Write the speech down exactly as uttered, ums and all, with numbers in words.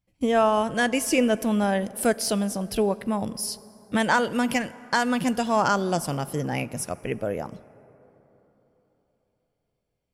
Ja, nej, det är synd att hon har fötts som en sån tråkmåns. Men all, man, kan, all, man kan inte ha alla såna fina egenskaper i början.